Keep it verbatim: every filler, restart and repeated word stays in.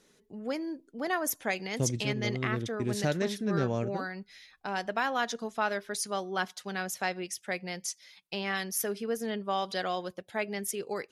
when when I was pregnant Tabii and then after when the twins were born, uh, the biological father, first of all, left when I was five weeks pregnant. And so he wasn't involved at all with the pregnancy or